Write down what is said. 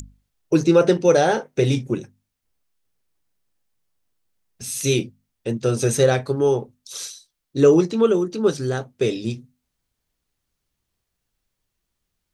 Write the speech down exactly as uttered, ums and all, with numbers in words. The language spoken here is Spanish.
Última temporada, película. Sí, entonces era como, lo último, lo último es la peli.